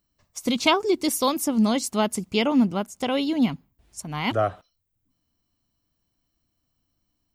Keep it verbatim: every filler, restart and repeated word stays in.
Встречал ли ты солнце в ночь с двадцать первого на двадцать второе июня? Саная? Да.